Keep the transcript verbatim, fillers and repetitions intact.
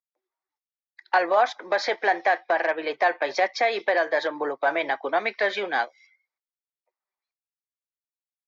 El bosc va ser plantat per rehabilitar el paisatge i per al desenvolupament econòmic regional.